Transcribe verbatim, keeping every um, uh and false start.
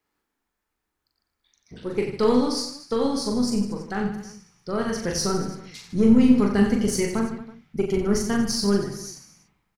Porque todos, todos somos importantes, todas las personas. Y es muy importante que sepan de que no están solas.